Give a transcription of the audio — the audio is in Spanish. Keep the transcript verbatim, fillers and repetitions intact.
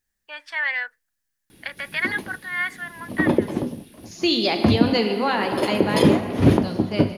Qué chévere. Este, ¿tienes la oportunidad de subir montañas? Sí, aquí donde vivo hay, hay varias, entonces